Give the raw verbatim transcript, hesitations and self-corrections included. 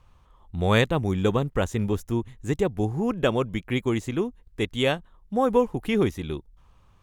মই এটা মূল্যৱান প্ৰাচীন বস্তু যেতিয়া বহুত দামত বিক্ৰী কৰিছিলোঁ তেতিয়া মই বৰ সুখী হৈছিলোঁ।